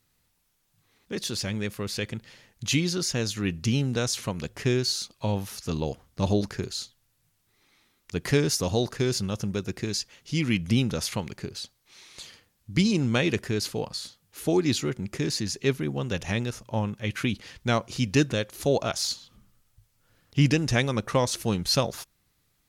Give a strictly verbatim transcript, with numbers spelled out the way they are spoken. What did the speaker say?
Let's just hang there for a second. Jesus has redeemed us from the curse of the law, the whole curse. The curse, the whole curse, and nothing but the curse. He redeemed us from the curse, being made a curse for us. For it is written, curse is everyone that hangeth on a tree. Now, he did that for us. He didn't hang on the cross for himself.